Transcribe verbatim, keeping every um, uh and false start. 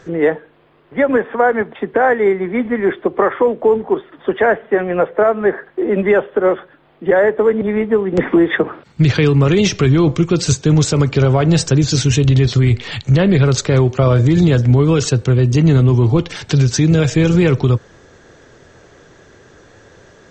где мы с вами читали или видели, что прошел конкурс с участием иностранных инвесторов. Я этого не видел и не слышал. Михаил Маринич привел приклад систему самокіравання столицы суседней Литвы. Днями городская управа Вильни отмовилась от проведения на Новый год традиционного фейерверку.